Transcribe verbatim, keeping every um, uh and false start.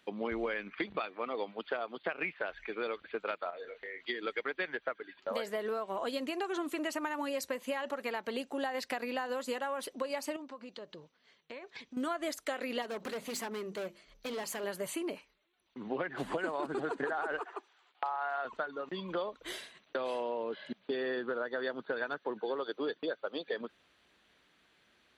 con muy buen feedback, bueno, con mucha, muchas risas, que es de lo que se trata, de lo que, lo que pretende esta película. Desde ¿vale? luego. Oye, entiendo que es un fin de semana muy especial porque la película Descarrilados, y ahora voy a ser un poquito tú, ¿eh? no ha descarrilado precisamente en las salas de cine. Bueno, bueno, vamos a esperar hasta el domingo, pero sí que es verdad que había muchas ganas por un poco lo que tú decías también, que hay muchas